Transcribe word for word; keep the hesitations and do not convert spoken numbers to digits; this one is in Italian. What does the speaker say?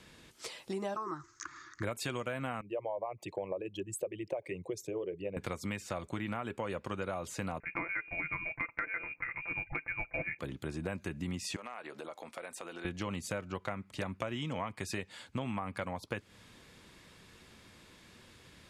Linea Roma. Grazie Lorena, andiamo avanti con la legge di stabilità che in queste ore viene trasmessa al Quirinale, poi approderà al Senato. Per il presidente dimissionario della Conferenza delle Regioni Sergio Chiamparino, anche se non mancano aspetti